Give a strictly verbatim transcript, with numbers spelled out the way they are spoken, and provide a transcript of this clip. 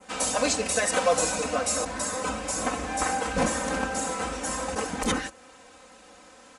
Обычная китайская бабушка удача.